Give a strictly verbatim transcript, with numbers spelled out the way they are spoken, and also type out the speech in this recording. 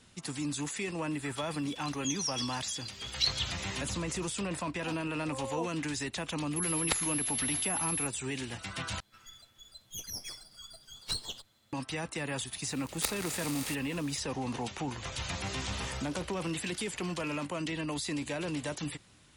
Itovianjo feno ho an'ny vehivavy ny andro anio valymarsy. Tsy maintsy rosona ny fampiarana ny lalàna vaovao an'ireo izay tratra manolana ho ny filohan'ny repoblika Andry Rajoelina. Mampiaty ary azo itokisana kosa ireo fiarahamonim-pirenena misy roa amby roapolo. Nankatoavin'ny filakevitra momba lalam-pandrenana ao Senegal ny daty ny